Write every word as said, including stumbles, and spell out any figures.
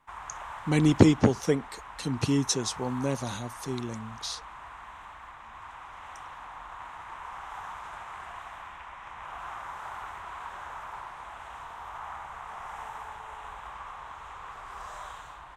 Many people think computers will never have feelings.